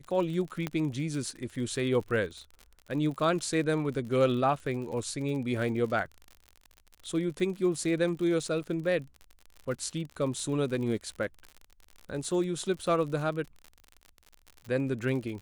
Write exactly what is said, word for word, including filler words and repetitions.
I call you creeping Jesus if you say your prayers, and you can't say them with a girl laughing or singing behind your back. So you think you'll say them to yourself in bed, but sleep comes sooner than you expect, and so you slips out of the habit. Then the drinking.